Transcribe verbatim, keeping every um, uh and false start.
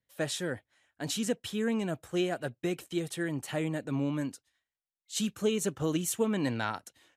Fisher, and she's appearing in a play at the big theatre in town at the moment. She plays a policewoman in that,